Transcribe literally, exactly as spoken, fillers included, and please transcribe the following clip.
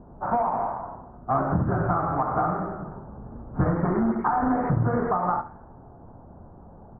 fort en dix-sept cent soixante, c'est un pays annexé par la